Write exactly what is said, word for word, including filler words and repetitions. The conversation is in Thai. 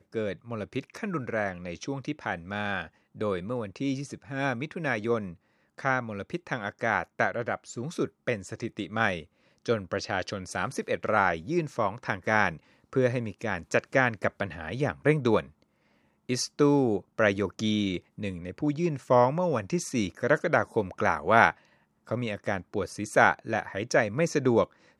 เกิดมลพิษขั้นรุนแรงในช่วงที่ผ่านมาโดยเมื่อวันที่ยี่สิบห้ามิถุนายนค่ามลพิษทางอากาศแตะระดับสูงสุดเป็นสถิติใหม่จนประชาชนสามสิบเอ็ดรายยื่นฟ้องทางการเพื่อให้มีการจัดการกับปัญหาอย่างเร่งด่วนอิสตูปรายโยกีหนึ่งในผู้ยื่นฟ้องเมื่อวันที่สี่กรกฎาคมกล่าวว่าเขามีอาการปวดศีรษะและหายใจไม่สะดวก